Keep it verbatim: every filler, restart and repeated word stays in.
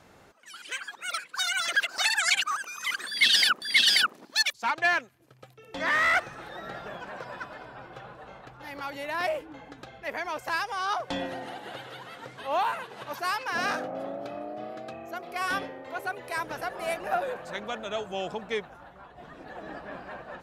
Xám đen. Yeah. Này màu gì đây? Này phải màu xám không? Ủa? Màu xám mà. Xám cam. Có xám cam và xám đen nữa. Xanh Vân ở đâu? Vồ không kịp.